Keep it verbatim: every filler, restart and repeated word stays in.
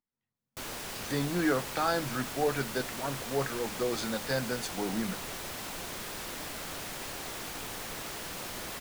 The New York Times reported that one quarter of those in attendance were women.